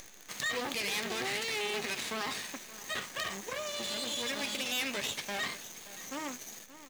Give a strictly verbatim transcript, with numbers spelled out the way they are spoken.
We'll get ambushed. Look at the froth. What are we getting ambushed for?